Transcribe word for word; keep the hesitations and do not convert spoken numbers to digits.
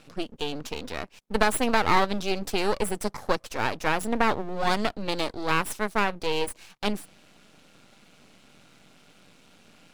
complete game changer. The best thing about Olive and June too is it's a quick dry. It dries in about one minute, lasts for five days, and